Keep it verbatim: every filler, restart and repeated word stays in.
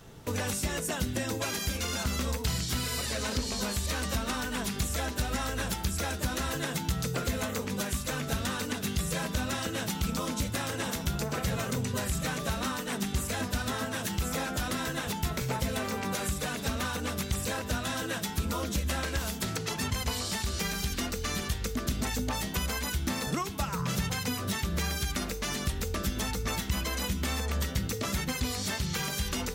Gracias al tehuacano, porque la rumba es catalana, es catalana, es catalana, porque la rumba es catalana, es catalana y monchitana, porque la rumba es catalana, es catalana, es catalana, porque la rumba es catalana, es catalana y monchitana. Rumba.